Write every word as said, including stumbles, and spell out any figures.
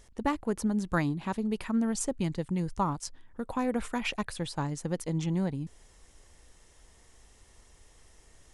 The backwoodsman's brain, having become the recipient of new thoughts, required a fresh exercise of its ingenuity.